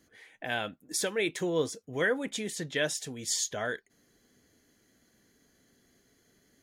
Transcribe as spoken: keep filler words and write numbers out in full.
Um, so many tools. Where would you suggest we start?